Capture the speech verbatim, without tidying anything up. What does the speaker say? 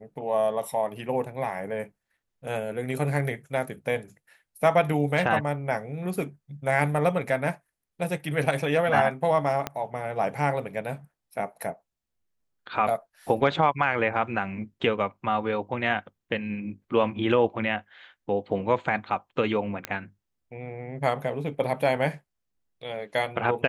ตัวละครฮีโร่ทั้งหลายเลยเออเรื่องนี้ค่อนข้างน่าตื่นเต้นทราบว่าดูไหมประมาณใช่หนังรู้สึกนานมาแล้วเหมือนกันนะน่าจะกินเวลาระยะเวลาเพนะราะว่ามาออกมาหลายภาคแล้วเหมือนกันนะครับครับครับครับผมก็ชอบมากเลยครับหนังเกี่ยวกับมาเวลพวกเนี้ยเป็นรวมฮีโร่พวกเนี้ยโหผมก็แฟนคลับตัวยงเหมือนกันอืมครับครับรู้สึกประทับใจไหมเอ่อการประทับใจรวม